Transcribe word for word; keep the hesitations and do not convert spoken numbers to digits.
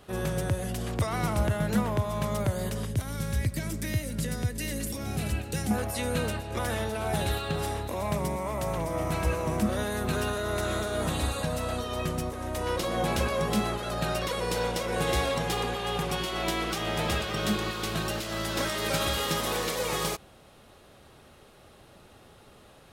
Paranoid, I can picture this world without you, my life. Oh, baby.